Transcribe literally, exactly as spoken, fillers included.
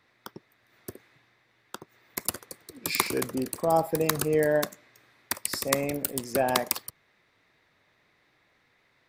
should be profiting here. Same exact